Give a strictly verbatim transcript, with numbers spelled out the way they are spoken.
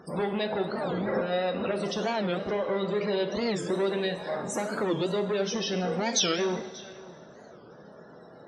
Zbog nekog e, razočaranja od dve hiljade trinaeste. godine svakako bi dobio još više na značaju.